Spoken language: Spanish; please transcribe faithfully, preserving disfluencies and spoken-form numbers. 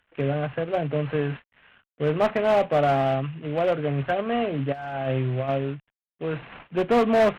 que van a hacerla, entonces pues más que nada para igual organizarme y ya igual pues de todos modos